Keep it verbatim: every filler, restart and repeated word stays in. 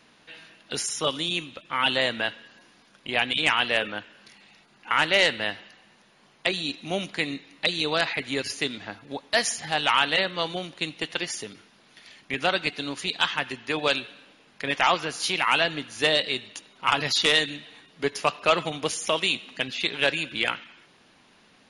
الصليب علامة. يعني ايه علامة؟ علامة اي ممكن اي واحد يرسمها، واسهل علامة ممكن تترسم، لدرجة انه في احد الدول كانت عاوزة تشيل علامة زائد علشان بتفكرهم بالصليب. كان شيء غريب يعني.